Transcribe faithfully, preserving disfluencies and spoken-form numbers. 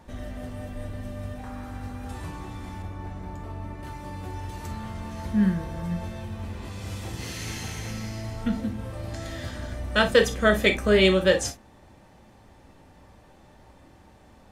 Hmm. That fits perfectly with its